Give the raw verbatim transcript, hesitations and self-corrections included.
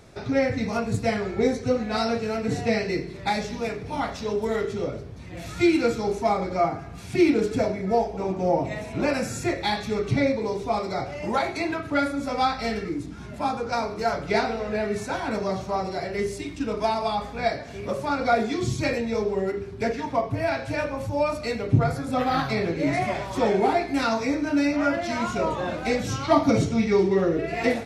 Clarity of understanding, wisdom, knowledge, and understanding as you impart your word to us. Feed us, oh Father God. Feed us till we want no more. Let us sit at your table, oh Father God, right in the presence of our enemies. Father God, they are gathered on every side of us, Father God, and they seek to devour our flesh. But Father God, you said in your word that you prepare a table before us in the presence of our enemies. So right now, in the name of Jesus, instruct us through your word.